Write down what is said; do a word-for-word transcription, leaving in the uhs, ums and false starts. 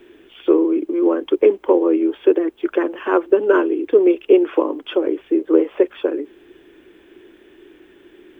So we, we want to empower you so that you can have the knowledge to make informed choices where sexuality